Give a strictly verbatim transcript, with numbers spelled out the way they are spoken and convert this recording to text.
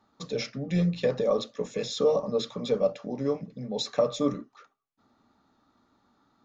Nach der Studien kehrte er als Professor an das Konservatorium in Moskau zurück.